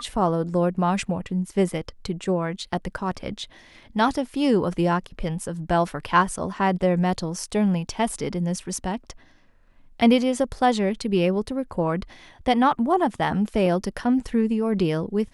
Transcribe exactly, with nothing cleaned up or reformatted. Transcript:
followed Lord Marshmoreton's visit to George at the cottage. Not a few of the occupants of Belpher Castle had their mettle sternly tested in this respect, and it is a pleasure to be able to record that not one of them failed to come through the ordeal with